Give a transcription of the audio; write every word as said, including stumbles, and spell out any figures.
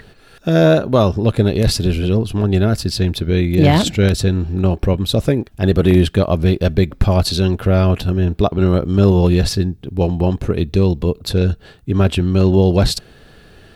Uh, well, looking at yesterday's results, Man United seem to be uh, yeah. straight in, no problem. So I think anybody who's got a big, a big partisan crowd, I mean, Blackburn were at Millwall yesterday, one one, pretty dull, but uh, imagine Millwall West